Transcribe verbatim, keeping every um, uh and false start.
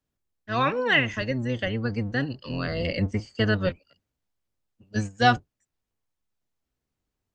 هو عموما الحاجات دي غريبة جدا، وانت كده ب- بالظبط.